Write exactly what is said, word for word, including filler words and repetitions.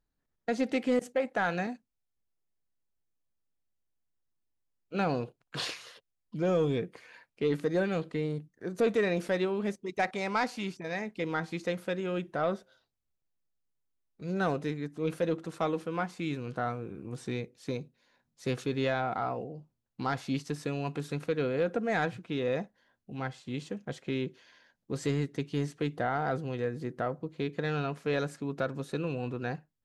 A gente tem que respeitar, né? Não, não, quem é inferior não, quem... Eu tô entendendo, inferior respeitar quem é machista, né? Quem é machista é inferior e tal. Não, tem que- o inferior que tu falou foi machismo, tá? Você se, se referia ao machista ser uma pessoa inferior. Eu também acho que é o machista. Acho que você tem que respeitar as mulheres e tal, porque, querendo ou não, foi elas que botaram você no mundo, né?